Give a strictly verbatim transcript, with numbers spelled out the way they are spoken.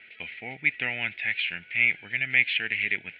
Before we throw on texture and paint, we're going to make sure to hit it with